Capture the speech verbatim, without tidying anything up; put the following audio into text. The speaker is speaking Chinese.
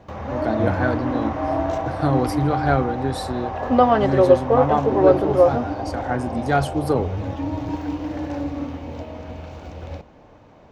我感觉还有那种，我听说还有人就是因为就是妈妈不会做饭了，小孩子离家出走的那种。